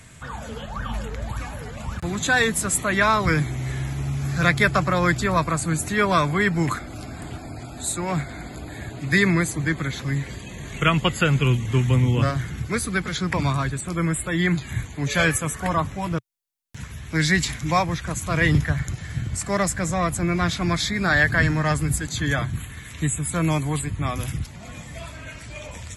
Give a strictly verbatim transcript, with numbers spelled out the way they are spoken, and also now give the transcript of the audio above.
Получається, стояли, ракета пролетіла, просвистіла, вибух, все, дим, ми сюди прийшли. Прям по центру довбануло. Да. Ми сюди прийшли допомагати, сюди ми стоїмо, получається, скоро ходить, лежить бабушка старенька. Скоро сказала, це не наша машина, а яка йому різниця чия, якщо все одно відвозити треба.